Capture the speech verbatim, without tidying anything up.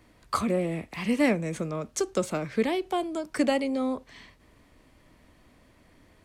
これあれだよね、そのちょっとさフライパンの下りの